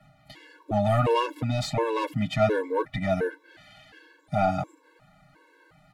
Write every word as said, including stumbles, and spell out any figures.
We'll learn a lot from this, learn a lot from each other, and work together. Uh,